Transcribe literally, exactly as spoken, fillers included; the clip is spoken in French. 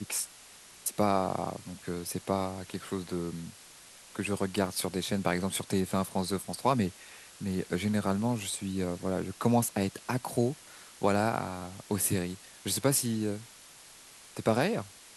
X. C'est pas donc euh, c'est pas quelque chose de que je regarde sur des chaînes, par exemple sur T F un, France deux, France trois, mais mais euh, généralement je suis euh, voilà, je commence à être accro, voilà, à- aux séries. Je sais pas si euh, t'es pareil?